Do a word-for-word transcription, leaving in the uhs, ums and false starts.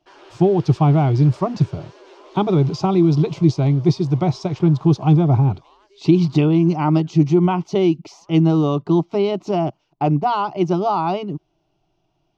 four to five hours in front of her. And by the way, that Sally was literally saying, this is the best sexual intercourse I've ever had. She's doing amateur dramatics in the local theatre. And that is a line